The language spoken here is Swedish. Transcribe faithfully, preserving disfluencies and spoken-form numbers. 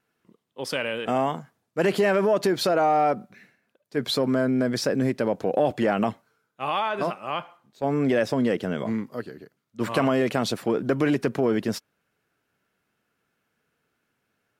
Och så är det... Ja, men det kan även vara typ så här, typ som en, nu hittar jag bara på, aphjärna. Ja, det är ja. Så, ja. Sån grej, sån grej kan det vara. Mm, okay, okay. Då ja. Kan man ju kanske få, det beror lite på vilken